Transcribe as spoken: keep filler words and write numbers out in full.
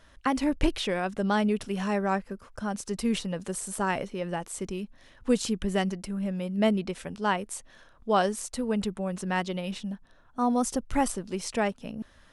and her picture of the minutely hierarchical constitution of the society of that city, which she presented to him in many different lights, was, to Winterbourne's imagination, almost oppressively striking.